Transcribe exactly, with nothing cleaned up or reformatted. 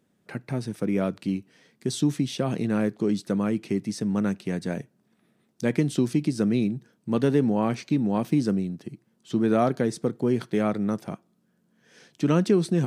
ٹھٹھا سے فریاد کی کہ صوفی شاہ عنایت کو اجتماعی کھیتی سے منع کیا جائے، لیکن صوفی کی زمین مدد معاش کی معافی زمین تھی، صوبیدار کا اس پر کوئی اختیار نہ تھا۔ چنانچہ اس نے